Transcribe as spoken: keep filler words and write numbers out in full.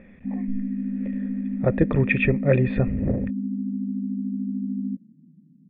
А ты круче, чем Алиса.